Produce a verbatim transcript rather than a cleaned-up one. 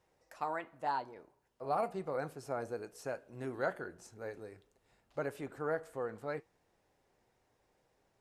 Current value. A lot of people emphasize that it set new records lately, but if you correct for inflation,